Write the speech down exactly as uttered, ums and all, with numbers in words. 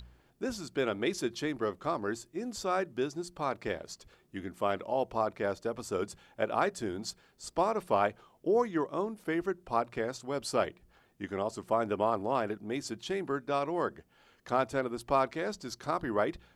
This has been a Mesa Chamber of Commerce Inside Business podcast. You can find all podcast episodes at iTunes, Spotify, or your own favorite podcast website. You can also find them online at mesa chamber dot org. Content of this podcast is copyright